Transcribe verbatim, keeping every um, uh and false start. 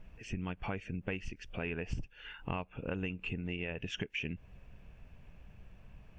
it's in my Python Basics playlist. I'll put a link in the uh, description.